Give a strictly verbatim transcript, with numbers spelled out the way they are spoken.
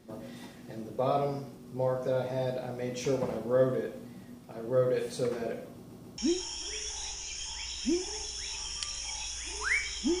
And the bottom mark that I had, I made sure when I wrote it, I wrote it so that it